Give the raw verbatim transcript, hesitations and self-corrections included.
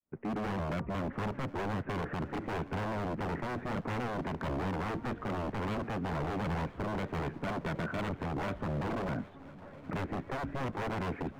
Retiro la plan fuerza puede hacer ejercicio extraño de inteligencia para intercambiar golpes con integrantes de la Liga de las Sombras o estar atajados en Watson Burgas. Resistencia puede resistir.